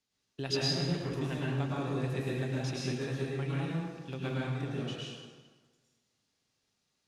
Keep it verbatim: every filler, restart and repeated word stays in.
Las semillas proporcionan al banco de C C de plantas y peces del marino localmente poderosos.